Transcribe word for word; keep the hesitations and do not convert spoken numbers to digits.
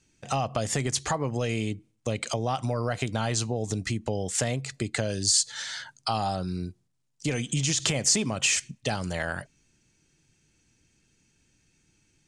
up, I think it's probably like a lot more recognizable than people think because, um, you know, you just can't see much down there.